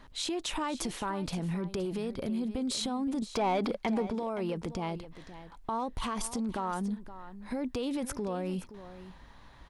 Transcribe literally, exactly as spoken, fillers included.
She had tried to find him, her David, and had been shown the dead and the glory of the dead, all past and gone, her David's glory.